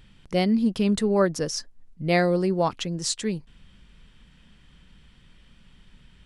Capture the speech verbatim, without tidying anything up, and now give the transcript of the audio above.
Then he came towards us, narrowly watching the street.